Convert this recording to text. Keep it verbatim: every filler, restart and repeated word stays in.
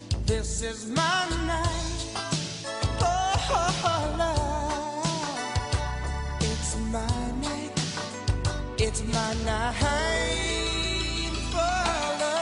This is my night, oh love, it's my night, it's my night.